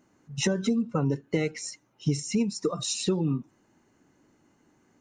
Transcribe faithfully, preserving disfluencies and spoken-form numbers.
Judging from the text, he seems to assume